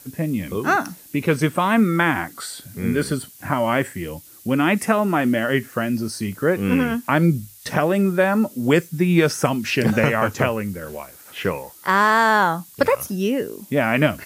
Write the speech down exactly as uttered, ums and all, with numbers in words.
opinion. Ah. Because if I'm Max, mm. and this is how I feel, when I tell my married friends a secret, mm. I'm telling them with the assumption they are telling their wife. Sure. Oh, but yeah. that's you. Yeah, I know.